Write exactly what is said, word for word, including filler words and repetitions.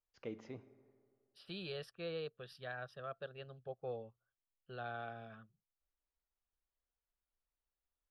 Skate, sí. Sí, es que pues ya se va perdiendo un poco la,